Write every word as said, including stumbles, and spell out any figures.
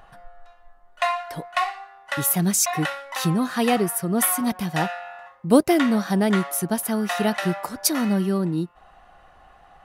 と勇ましく気のはやるその姿は、ボタンの花に翼を開く胡蝶のように